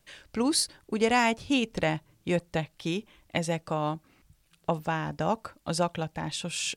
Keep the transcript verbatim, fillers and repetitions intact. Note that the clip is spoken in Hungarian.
Plusz ugye rá egy hétre jöttek ki ezek a, a vádak, a zaklatásos